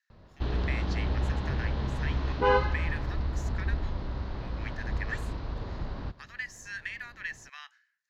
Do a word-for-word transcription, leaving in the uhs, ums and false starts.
ホームページ朝日課内のサイト、メールファックスからも応募いただけます。アドレスメールアドレスは